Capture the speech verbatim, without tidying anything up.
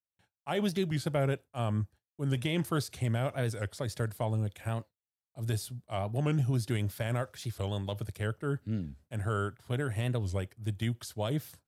I was dubious about it. Um, when the game first came out, I was actually started following an account of this uh, woman who was doing fan art because she fell in love with the character. Mm. And her Twitter handle was like the Duke's wife.